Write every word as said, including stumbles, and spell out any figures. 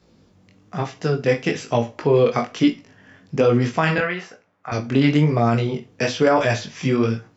After decades of poor upkeep, the refineries are bleeding money as well as fuel.